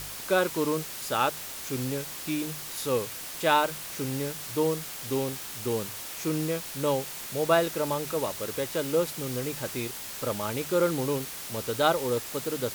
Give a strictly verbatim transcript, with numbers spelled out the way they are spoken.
उपकार करून सात शुन्य तीन स चार शुन्य दोन दोन दोन शुन्य णव मोबायल क्रमांक वापरप्याच्या लस नोंदणी खातीर प्रमाणीकरण म्हुणून मतदार ओळखपत्र दस्तावेज